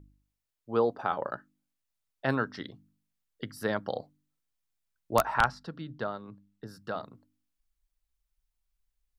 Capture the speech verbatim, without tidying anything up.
willpower, energy. Example: what has to be done is done.